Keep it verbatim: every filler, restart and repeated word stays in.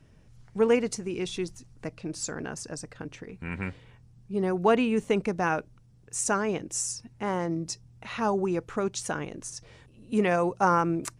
related to the issues that concern us as a country. Mm-hmm. You know, what do you think about science and how we approach science? You know, um,